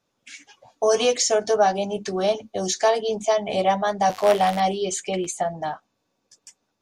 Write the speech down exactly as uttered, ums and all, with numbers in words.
Horiek sortu bagenituen, euskalgintzan eramandako lanari esker izan da.